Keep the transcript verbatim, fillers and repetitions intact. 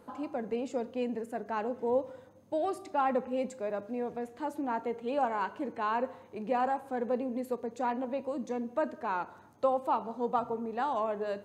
साथ ही प्रदेश और केंद्र सरकारों को पोस्ट कार्ड भेजकर अपनी व्यवस्था सुनाते थे और आखिरकार ग्यारह फरवरी उन्नीस सौ पचानवे को जनपद का तोहफा महोबा को मिला और